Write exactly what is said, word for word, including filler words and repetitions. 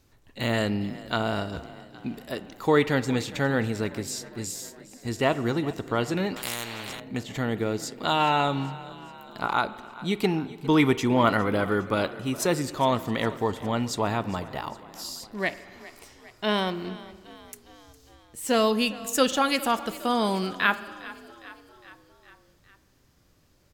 And uh, Corey turns to Mister Turner and he's like, is is his dad really with the president? And Mister Turner goes, um, uh, you can believe what you want or whatever, but he says he's calling from Air Force One, so I have my doubts. Right. Um. So he, so Sean gets off the phone after.